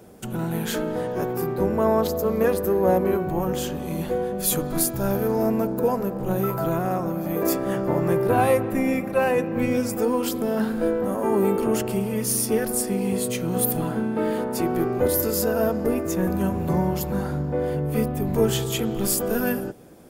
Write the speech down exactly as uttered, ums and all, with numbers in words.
Лишь, а ты думала, что между вами больше, и все поставила на кон и проиграла. Ведь он играет и играет бездушно, но у игрушки есть сердце, есть чувства. Тебе просто забыть о нем нужно, ведь ты больше, чем простая